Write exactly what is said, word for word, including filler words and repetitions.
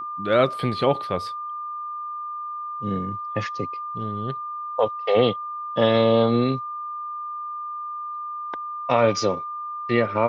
Ja, finde ich auch krass. Hm, heftig. Mhm. Okay. Ähm, also, wir haben